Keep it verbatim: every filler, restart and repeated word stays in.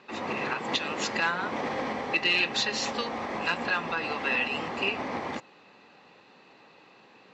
Hradčanská, kde je přestup na tramvajové linky